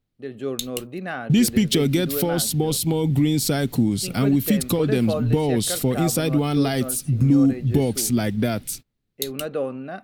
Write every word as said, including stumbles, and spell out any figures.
This picture get four small small green circles, and we fit call them balls for inside one light blue box like that.